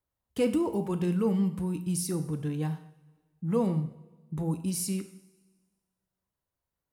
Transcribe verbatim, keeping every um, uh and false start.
Kedu obodo Rome bụ isi obodo ya? Rome bụ isi